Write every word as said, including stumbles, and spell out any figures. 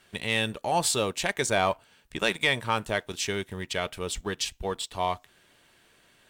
And also, check us out. If you'd like to get in contact with the show, you can reach out to us, Rich Sports Talk.